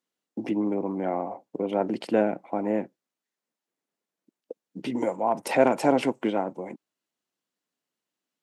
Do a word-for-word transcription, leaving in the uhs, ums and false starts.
Bilmiyorum ya. Özellikle, hani bilmiyorum abi. Terra Terra çok güzel bir oyun.